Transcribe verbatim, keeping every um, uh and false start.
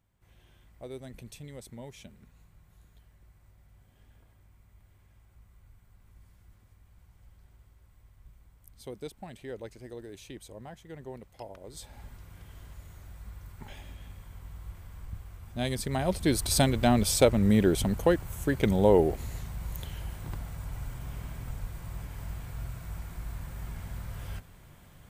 other than continuous motion. So at this point here, I'd like to take a look at these sheep. So I'm actually going to go into pause. Now you can see my altitude is descended down to seven meters, so I'm quite freaking low.